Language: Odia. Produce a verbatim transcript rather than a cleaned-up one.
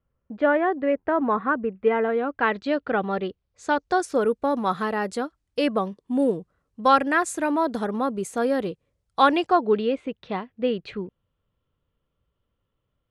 ଜୟଦ୍ୱେତ ମହାବିଦ୍ୟାଳୟ କାର୍ଯ୍ୟକ୍ରମରେ ସତସ୍ୱରୂପ ମହାରାଜ ଏବଂ ମୁଁ ବର୍ଣ୍ଣାଶ୍ରମ ଧର୍ମ ବିଷୟରେ ଅନେକଗୁଡ଼ିଏ ଶିକ୍ଷା ଦେଇଛୁ ।